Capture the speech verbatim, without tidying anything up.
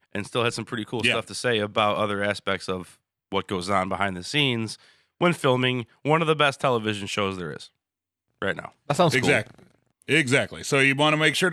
and still had some pretty cool yeah. stuff to say about other aspects of what goes on behind the scenes when filming one of the best television shows there is right now. That sounds cool. Exactly. Exactly. So you want to make sure